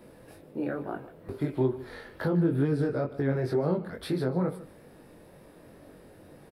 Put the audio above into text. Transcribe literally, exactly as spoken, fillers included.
near one. People come to visit up there and they say, well, geez, I want to